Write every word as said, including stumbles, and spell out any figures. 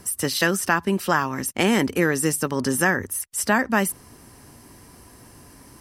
to show-stopping flowers and irresistible desserts. Start by